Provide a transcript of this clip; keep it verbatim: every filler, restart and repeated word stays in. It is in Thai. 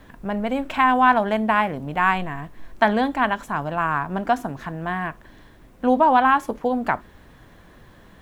มันไม่ได้แค่ว่าเราเล่นได้หรือไม่ได้นะแต่เรื่องการรักษาเวลามันก็สำคัญมากรู้ป่าวว่าล่าสุดผู้กำกับ